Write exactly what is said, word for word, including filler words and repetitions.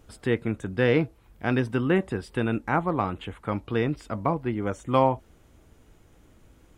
was taken today and is the latest in an avalanche of complaints about the U S law